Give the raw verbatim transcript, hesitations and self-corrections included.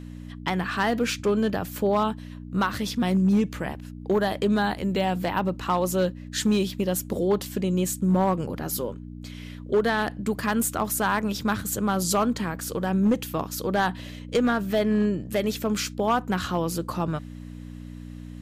Eine halbe Stunde davor mache ich mein Meal Prep oder immer in der Werbepause schmiere ich mir das Brot für den nächsten Morgen oder so. Oder du kannst auch sagen, ich mache es immer sonntags oder mittwochs oder immer, wenn, wenn ich vom Sport nach Hause komme.